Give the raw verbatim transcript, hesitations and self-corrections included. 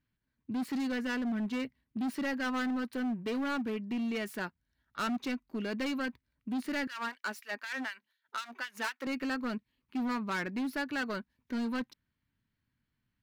दुसरी गजाल म्हणजे दुसऱ्या गांवांत वचून देवळां भेट दिल्ली आसा. आमचें कुलदैवत दुसऱ्या गांवांत असल्या कारणान आमकां जात्रेक लागून किंवा वाडदिवसाक लागून थंय वच